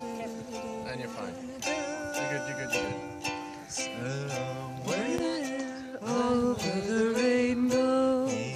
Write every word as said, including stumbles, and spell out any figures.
And you're fine. You're good, you're good, you're good. Somewhere over the rainbow.